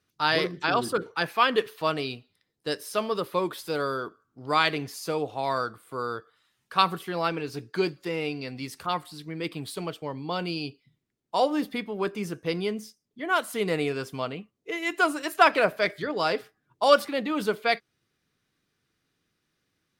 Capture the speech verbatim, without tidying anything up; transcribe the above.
I I also I find it funny that some of the folks that are riding so hard for conference realignment is a good thing, and these conferences are going to be making so much more money. All these people with these opinions, you're not seeing any of this money. It, it doesn't. It's not going to affect your life. All it's going to do is affect